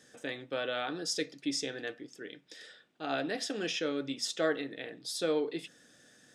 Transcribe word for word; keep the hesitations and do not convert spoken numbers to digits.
thing, but uh, I'm going to stick to P C M and M P three. Uh, next I'm going to show the start and end. So if